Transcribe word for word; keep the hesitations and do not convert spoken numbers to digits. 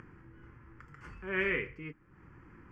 哎，第